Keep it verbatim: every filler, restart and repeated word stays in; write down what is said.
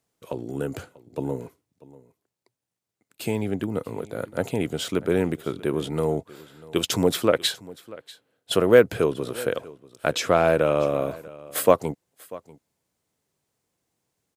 a limp balloon. Can't even do nothing with that. I can't even slip it in because there was no, there was too much flex. So the red pills was a fail. I tried uh fucking fucking